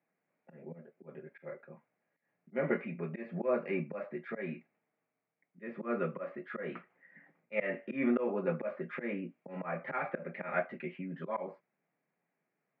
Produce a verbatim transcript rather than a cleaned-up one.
Hey, where did, where did the truck go? Remember, people, this was a busted trade. This was a busted trade. And even though it was a busted trade on my Tie Step account, I took a huge loss.